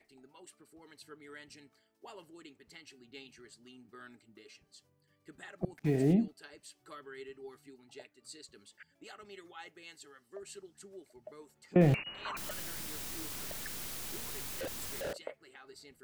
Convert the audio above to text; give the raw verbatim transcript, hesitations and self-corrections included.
the most performance from your engine while avoiding potentially dangerous lean burn conditions. Compatible with okay. fuel types, carbureted or fuel-injected systems, the Autometer widebands are a versatile tool for both tuning okay. and monitoring your fuel. We wanted to demonstrate exactly how this information